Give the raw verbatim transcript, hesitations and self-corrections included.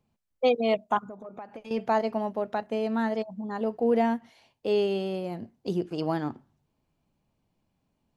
Eh, tanto por parte de padre como por parte de madre, es una locura. eh, y, y bueno,